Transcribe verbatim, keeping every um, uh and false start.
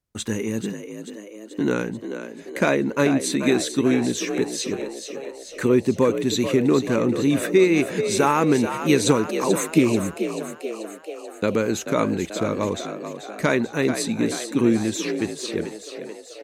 Aus der Erde? Nein, kein einziges grünes Spitzchen. Kröte beugte sich hinunter und rief, »He, Samen, ihr sollt aufgehen!« Aber es kam nichts heraus, kein einziges grünes Spitzchen.